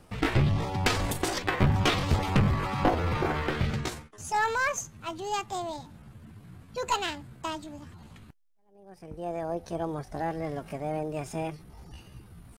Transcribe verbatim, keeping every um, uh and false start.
Somos Ayuda T V, tu canal te ayuda. Hola amigos, el día de hoy quiero mostrarles lo que deben de hacer